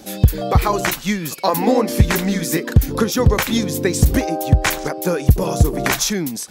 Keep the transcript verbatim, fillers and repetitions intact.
but how's it used? I mourn for your music, cause you're abused. They spit at you, rap dirty bars over your tunes.